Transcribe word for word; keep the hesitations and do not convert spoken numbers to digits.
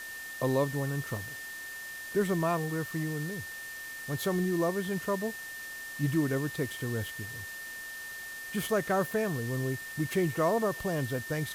a loved one in trouble. There's a model there for you and me. When someone you love is in trouble, you do whatever it takes to rescue them. Just like our family, when we, we changed all of our plans at Thanksgiving